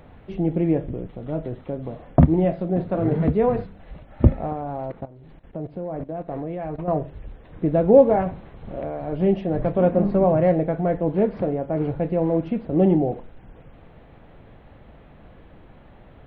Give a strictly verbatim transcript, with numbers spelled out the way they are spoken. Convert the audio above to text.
не приветствуется, да, то есть как бы мне с одной стороны хотелось а, там, танцевать, да, там, и я знал педагога, а, женщина, которая танцевала реально как Майкл Джексон, я также хотел научиться, но не мог.